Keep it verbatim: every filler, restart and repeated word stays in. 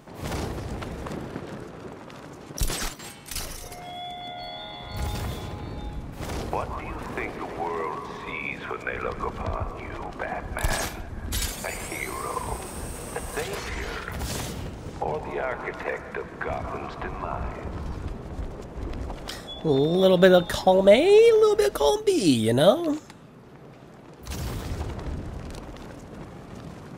What do you think the world sees when they look upon you, Batman? A hero, a savior, or the architect of Gotham's demise? A little bit of column A, a little bit of column B, you know?